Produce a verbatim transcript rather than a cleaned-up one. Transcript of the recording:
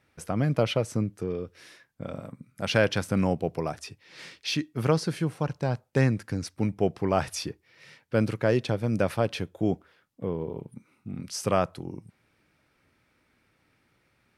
Testament, așa sunt, așa e această nouă populație. Și vreau să fiu foarte atent când spun populație, pentru că aici avem de-a face cu uh, stratul